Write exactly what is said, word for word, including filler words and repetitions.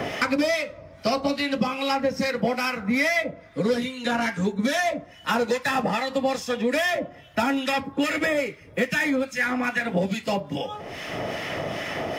থাকবে ততদিন বাংলাদেশের বর্ডার দিয়ে রোহিঙ্গারা ঢুকবে আর গোটা ভারতবর্ষ জুড়ে তাণ্ডব করবে। এটাই হচ্ছে আমাদের ভবিতব্য।